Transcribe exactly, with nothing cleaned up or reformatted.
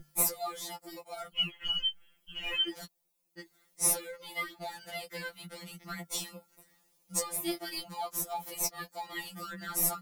विपरीत मथ्यो जसले पनि बक्स अफिसमा कमाई गर्न